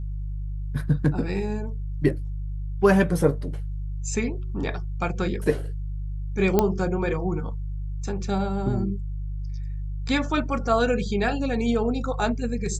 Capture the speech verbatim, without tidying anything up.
A ver. Bien, puedes empezar tú. Sí, ya, parto yo. Sí. Pregunta número uno. Chan, Mm. chan. ¿Quién fue el portador original del anillo único antes de que